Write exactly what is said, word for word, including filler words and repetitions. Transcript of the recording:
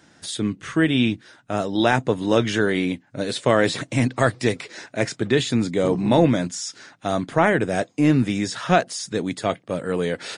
some pretty uh, lap of luxury uh, as far as Antarctic expeditions go, mm-hmm. moments um, prior to that in these huts that we talked about earlier.